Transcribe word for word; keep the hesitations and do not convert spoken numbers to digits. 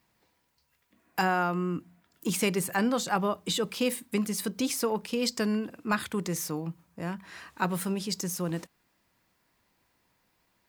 ähm, ich sehe das anders, aber ist okay, wenn das für dich so okay ist, dann mach du das so. Ja? Aber für mich ist das so nicht.